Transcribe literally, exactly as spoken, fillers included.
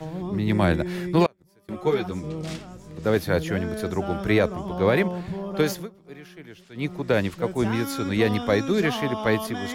минимально. Ну ладно, с этим ковидом давайте о чем-нибудь о другом приятном поговорим. То есть вы решили, что никуда, ни в какую медицину я не пойду, и решили пойти в